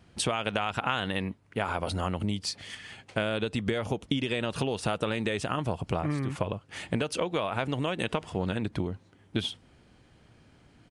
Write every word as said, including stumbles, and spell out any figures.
zware dagen aan. En ja, hij was nou nog niet uh, dat die bergop iedereen had gelost. Hij had alleen deze aanval geplaatst, mm. toevallig. En dat is ook wel, hij heeft nog nooit een etappe gewonnen in de Tour. Dus